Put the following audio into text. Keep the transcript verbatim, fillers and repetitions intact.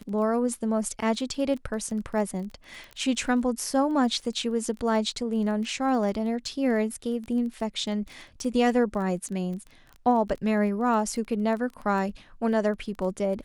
Laura was the most agitated person present. She trembled so much that she was obliged to lean on Charlotte, and her tears gave the infection to the other bridesmaids, all but Mary Ross, who could never cry when other people did.